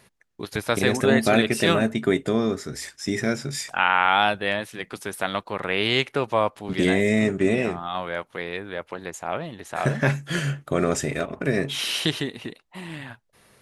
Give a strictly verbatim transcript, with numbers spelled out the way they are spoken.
¿Usted está Ir hasta seguro de un su parque elección? temático y todo, socio. Sí, ¿sabes, socio? Ah, déjame decirle que usted está en lo correcto, papu. Bien ahí. Bien, bien. No, vea pues, vea pues, le sabe, le sabe. Conocedores.